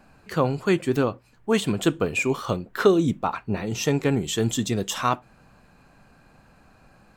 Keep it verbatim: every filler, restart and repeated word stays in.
可能会觉得为什么这本书很刻意把男生跟女生之间的差